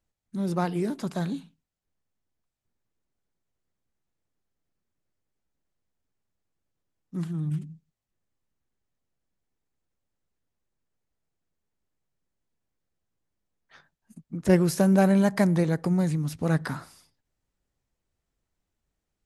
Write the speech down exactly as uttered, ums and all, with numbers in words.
No es válido, total. Ujú. ¿Te gusta andar en la candela, como decimos por acá?